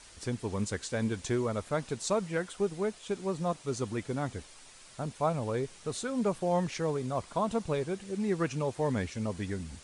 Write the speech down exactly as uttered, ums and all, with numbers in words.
Its influence extended to and affected subjects with which it was not visibly connected, and finally assumed a form surely not contemplated in the original formation of the Union.